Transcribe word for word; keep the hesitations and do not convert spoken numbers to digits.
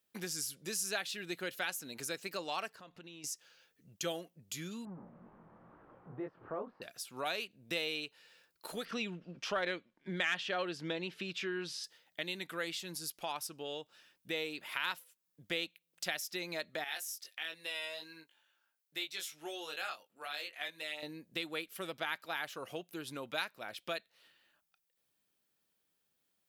This is this is actually really quite fascinating because I think a lot of companies don't do this process, right? They quickly try to mash out as many features and integrations as possible. They half-bake testing at best, and then they just roll it out, right? And then they wait for the backlash or hope there's no backlash. But